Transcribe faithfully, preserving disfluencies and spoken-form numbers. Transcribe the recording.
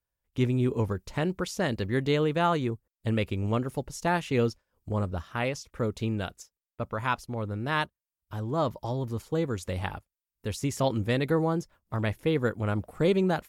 giving you over ten percent of your daily value and making wonderful pistachios one of the highest protein nuts. But perhaps more than that, I love all of the flavors they have. Their sea salt and vinegar ones are my favorite when I'm craving that